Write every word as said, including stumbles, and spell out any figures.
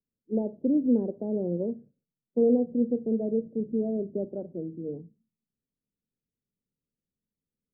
La actriz Marta Longo fue una actriz secundaria exclusiva del teatro argentino.